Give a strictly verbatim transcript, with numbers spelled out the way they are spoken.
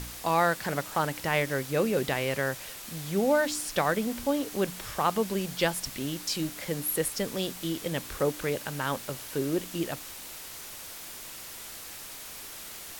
are kind of a chronic dieter, yo-yo dieter, your starting point would probably just be to consistently eat an appropriate amount of food, eat a